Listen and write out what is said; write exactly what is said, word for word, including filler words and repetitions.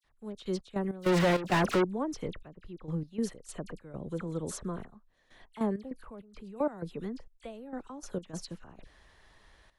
which is generally very badly wanted by the people who use it, said the girl with a little smile. And, according to your argument, they are also justified.